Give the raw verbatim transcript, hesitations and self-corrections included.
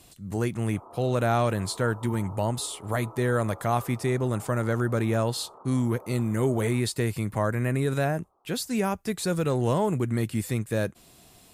blatantly pull it out and start doing bumps right there on the coffee table in front of everybody else who in no way is taking part in any of that. Just the optics of it alone would make you think that